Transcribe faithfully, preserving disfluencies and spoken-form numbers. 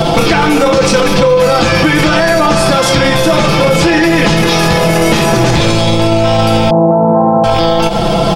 Quando c'è ancora viveva sta scritto così.